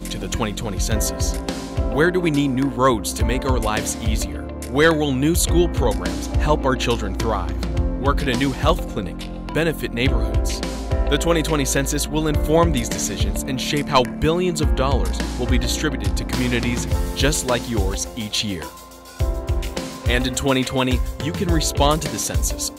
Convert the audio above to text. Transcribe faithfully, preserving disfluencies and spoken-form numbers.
to the twenty twenty census? Where do we need new roads to make our lives easier? Where will new school programs help our children thrive? Where could a new health clinic benefit neighborhoods? The twenty twenty census will inform these decisions and shape how billions of dollars will be distributed to communities just like yours each year. And in twenty twenty, you can respond to the census